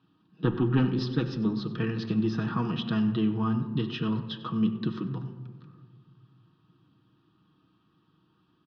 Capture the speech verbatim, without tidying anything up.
The program is flexible, so parents can decide how much time they want their child to commit to football.